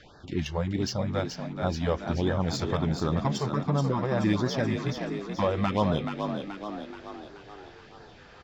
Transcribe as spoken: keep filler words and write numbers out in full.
اجماعی میرسن و از یافته‌های هم استفاده میکنن. میخوام صحبت کنم با آقای علیرضا شریفی قائم مقام